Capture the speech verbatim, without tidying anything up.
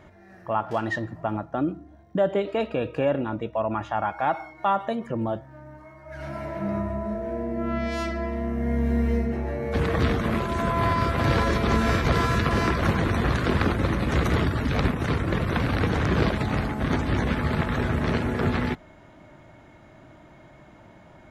Kelakuane sing kebangetan ndadekke geger nganti para masyarakat pating gremet.